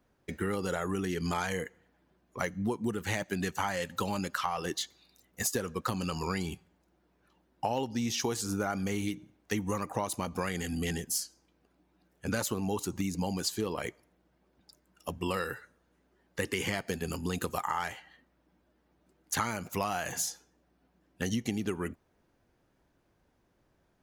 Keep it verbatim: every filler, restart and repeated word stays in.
a girl that I really admired. Like, what would have happened if I had gone to college instead of becoming a Marine? All of these choices that I made, they run across my brain in minutes. And that's what most of these moments feel like, a blur, that they happened in a blink of an eye. Time flies. Now you can either regret